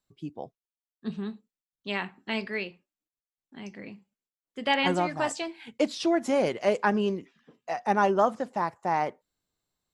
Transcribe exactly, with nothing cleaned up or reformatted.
people. Mm-hmm. Yeah, I agree. I agree. Did that answer your that. question? It sure did. I, I mean, and I love the fact that